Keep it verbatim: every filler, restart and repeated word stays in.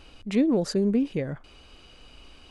June will soon be here.